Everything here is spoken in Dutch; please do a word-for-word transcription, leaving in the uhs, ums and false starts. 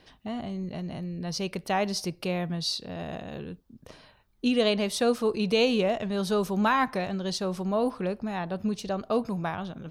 Hè? En, en, en nou, zeker tijdens de kermis... Uh, iedereen heeft zoveel ideeën en wil zoveel maken en er is zoveel mogelijk. Maar ja, dat moet je dan ook nog maar...